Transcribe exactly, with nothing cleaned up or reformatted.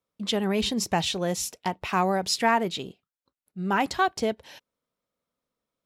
generation specialist at Power Up Strategy. My top tip